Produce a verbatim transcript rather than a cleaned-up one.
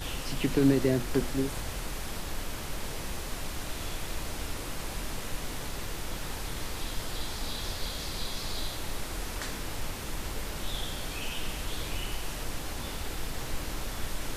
Si tu peux m'aider un peu plus.